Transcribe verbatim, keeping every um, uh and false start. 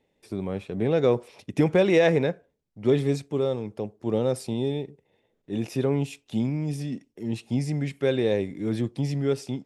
e tudo mais. É bem legal. E tem um P L R, né? Duas vezes por ano. Então, por ano, assim, eles tiram uns quinze uns quinze mil de P L R. Eu uso quinze mil assim